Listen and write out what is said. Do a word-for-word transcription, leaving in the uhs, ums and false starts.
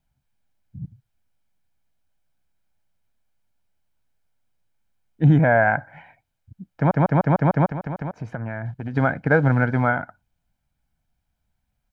Iya, cuma cuma cuma cuma cuma cuma cuma cuma sistemnya. Jadi cuma kita benar-benar cuma